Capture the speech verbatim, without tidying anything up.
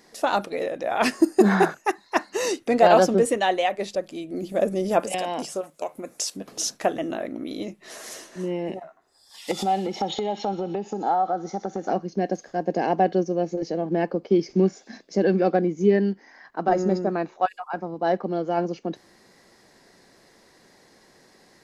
verabredet, ja. Ich bin gerade ja, auch so ein bisschen allergisch dagegen. Ich weiß nicht, ich habe jetzt ja. gerade nicht so Bock mit, mit Kalender irgendwie. Nee. Ja. Ich meine, ich verstehe das schon so ein bisschen auch. Also ich habe das jetzt auch, ich merke das gerade bei der Arbeit oder sowas, dass ich auch noch merke, okay, ich muss mich halt irgendwie organisieren, aber mm. ich möchte bei meinen Freunden auch einfach vorbeikommen und sagen so spontan,